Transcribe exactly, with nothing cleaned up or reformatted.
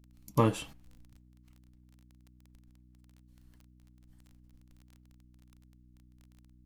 Pois.